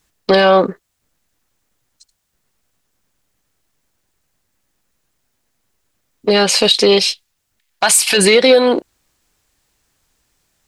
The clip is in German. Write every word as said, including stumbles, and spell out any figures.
Ja, ja, das verstehe ich. Was für Serien,